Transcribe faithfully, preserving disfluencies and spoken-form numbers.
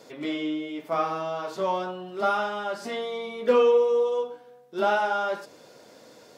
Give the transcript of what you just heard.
Mi fa son la si do la